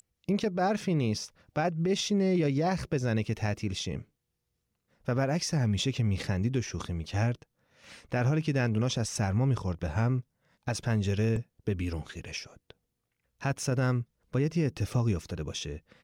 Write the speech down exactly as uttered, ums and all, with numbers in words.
این که برفی نیست، بعد بشینه یا یخ بزنه که تعطیل شیم. و برعکس همیشه که میخندید و شوخی میکرد، در حالی که دندوناش از سرما میخورد به هم، از پنجره به بیرون خیره شد. حد زدم باید یه اتفاقی افتاده باشه